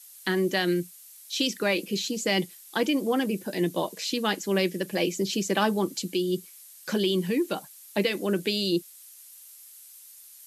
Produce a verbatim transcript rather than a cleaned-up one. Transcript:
And um, she's great because she said, I didn't want to be put in a box. She writes all over the place. And she said, I want to be Colleen Hoover. I don't want to be